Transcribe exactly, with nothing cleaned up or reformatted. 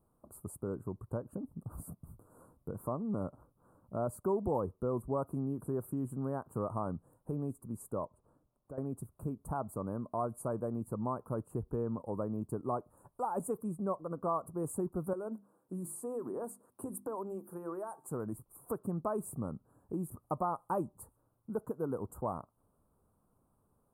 That's the spiritual protection. That's a bit of fun, isn't it? Uh, schoolboy builds working nuclear fusion reactor at home. He needs to be stopped. They need to keep tabs on him. I'd say they need to microchip him, or they need to, like, like as if he's not going to go out to be a supervillain. Are you serious? Kid's built a nuclear reactor in his freaking basement. He's about eight. Look at the little twat.